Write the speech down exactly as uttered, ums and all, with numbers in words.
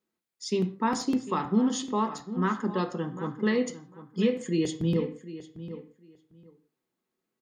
Syn passy foar hûnesport makke dat er in kompleet Diepfrysk miel.